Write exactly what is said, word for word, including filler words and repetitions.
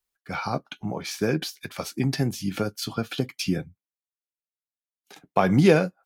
gehabt, um euch selbst etwas intensiver zu reflektieren. Bei mir